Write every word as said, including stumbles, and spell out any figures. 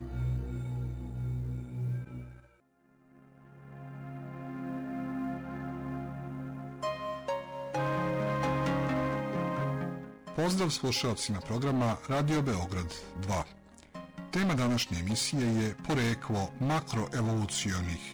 Pozdrav slušalcima programa Radio Beograd dva. Tema današnje emisije je poreklo makroevolucionih